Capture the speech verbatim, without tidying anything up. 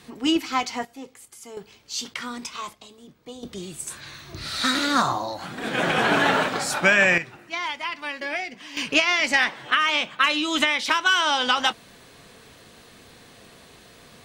We've had her fixed so she can't have any babies. How? Spade. Yeah, that will do it. Yes, uh, I, I use a shovel on the...